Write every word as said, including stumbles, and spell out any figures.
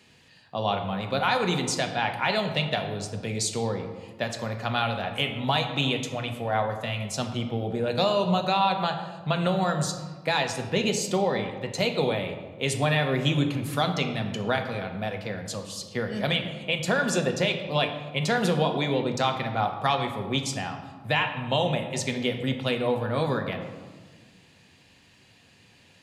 a lot of money. But I would even step back. I don't think that was the biggest story that's going to come out of that. It might be a twenty-four hour thing, and some people will be like, oh my God, my, my norms. Guys, the biggest story, the takeaway, is whenever he was confronting them directly on Medicare and Social Security. I mean, in terms of the take, like in terms of what we will be talking about probably for weeks now, that moment is going to get replayed over and over again.